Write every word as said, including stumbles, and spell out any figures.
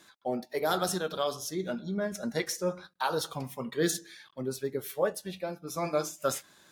Und egal, was ihr da draußen seht, an E-Mails, an Texte, alles kommt von Chris. Und deswegen freut es mich ganz besonders, dass